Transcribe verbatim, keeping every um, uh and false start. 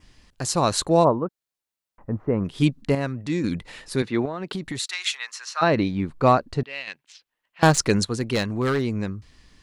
I saw a squaw look and saying, "Heap damn dude, so if you want to keep your station in society, you've got to dance." Haskins was again worrying them.